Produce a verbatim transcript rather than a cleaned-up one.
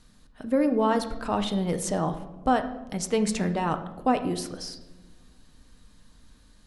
A very wise precaution in itself, but, as things turned out, quite useless.